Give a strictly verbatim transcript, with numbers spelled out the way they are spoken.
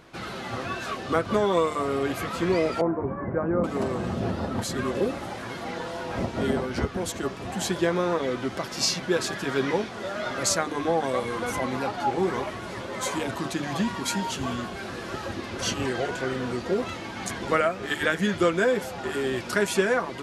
Maintenant, euh, effectivement, on rentre dans une période euh, où c'est l'euro. Et euh, je pense que pour tous ces gamins, euh, de participer à cet événement, bah, c'est un moment euh, formidable pour eux. Hein, parce qu'il y a le côté ludique aussi qui, qui rentre en ligne de compte. Voilà, et la ville d'Aulnay est très fière.